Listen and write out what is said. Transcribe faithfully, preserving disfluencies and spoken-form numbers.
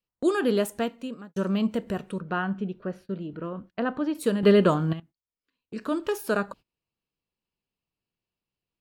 Uno degli aspetti maggiormente perturbanti di questo libro è la posizione delle donne. Il contesto racconta